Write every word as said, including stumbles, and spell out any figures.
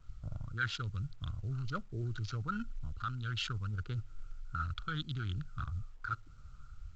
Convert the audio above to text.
어, 열 시 오 분 어, 오후죠. 오후 두 시 오 분, 어, 밤 열 시 오 분 이렇게 어, 토요일, 일요일 어, 각